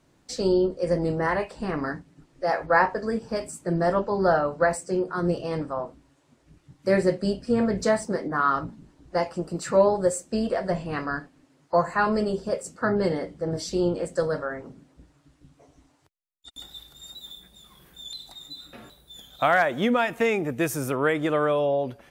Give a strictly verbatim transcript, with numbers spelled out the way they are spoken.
machine is a pneumatic hammer that rapidly hits the metal below, resting on the anvil. There's a B P M adjustment knob that can control the speed of the hammer or how many hits per minute the machine is delivering. All right, you might think that this is a regular old